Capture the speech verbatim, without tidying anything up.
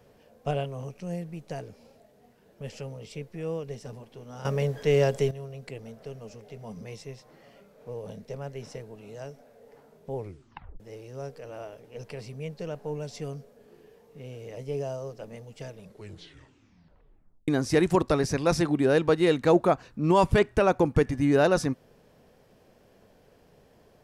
Para nosotros es vital. Nuestro municipio desafortunadamente ha tenido un incremento en los últimos meses en temas de inseguridad por, debido al crecimiento de la población. Eh, ha llegado también mucha delincuencia. Financiar y fortalecer la seguridad del Valle del Cauca no afecta la competitividad de las empresas.